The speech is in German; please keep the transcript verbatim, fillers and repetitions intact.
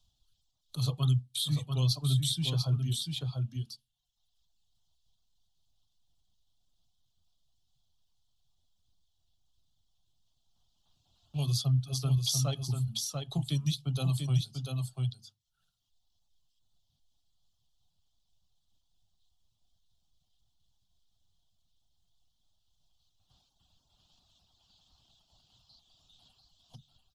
Das hat meine Psyche, das hat meine, das hat meine Psyche, das hat meine Psyche halbiert. Oh, das, haben, das, das, das, Psycho, das ist ein Psycho. Guck den nicht mit deiner Freundin. Nicht mit deiner Freundin.